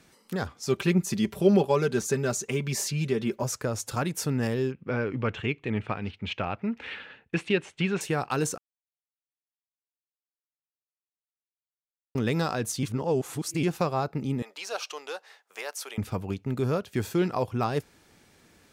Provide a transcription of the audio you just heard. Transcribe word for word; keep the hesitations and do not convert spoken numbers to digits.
Ja, so klingt sie, die Promorolle des Senders A B C, der die Oscars traditionell äh, überträgt in den Vereinigten Staaten. Ist jetzt dieses Jahr alles länger als sieben Euro. Wir verraten Ihnen in dieser Stunde, wer zu den Favoriten gehört. Wir füllen auch live